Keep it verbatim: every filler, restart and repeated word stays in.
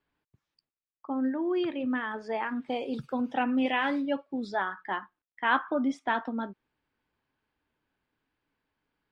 Con lui rimase anche il contrammiraglio Kusaka, capo di stato maggiore.